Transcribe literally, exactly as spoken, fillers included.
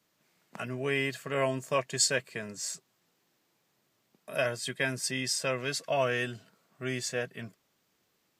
and wait for around thirty seconds. As you can see, service oil reset in